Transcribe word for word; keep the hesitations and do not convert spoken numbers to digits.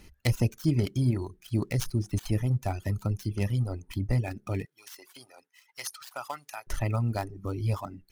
Efektive iu, kiu estus dezirinta renkonti virinon pli belan ol Josefinon, estus faronta tre longan vojiron.